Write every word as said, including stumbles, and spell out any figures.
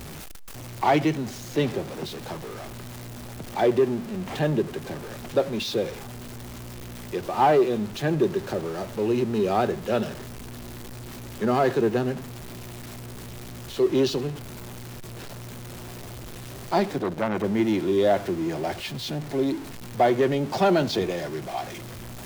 I didn't think of it as a cover-up. I didn't intend it to cover up. Let me say, if I intended to cover up, believe me, I'd have done it. You know how I could have done it? So easily? I could have done it immediately after the election simply by giving clemency to everybody.